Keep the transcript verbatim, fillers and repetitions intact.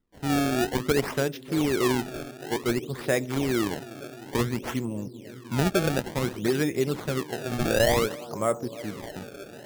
E é interessante que ele, ele consegue transmitir muitas emoções, mesmo ele não sendo a maior possível.